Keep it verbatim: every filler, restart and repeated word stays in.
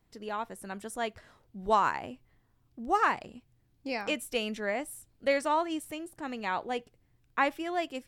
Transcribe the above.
to the office. And I'm just like, why? Why? Yeah. It's dangerous. There's all these things coming out. Like, I feel like if